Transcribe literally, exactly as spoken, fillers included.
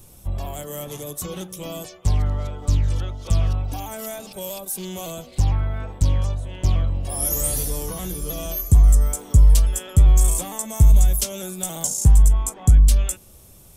I'd rather go to the club. I'd rather pour up some mud. I'd rather go run it up. Cause I'm all my feelings now.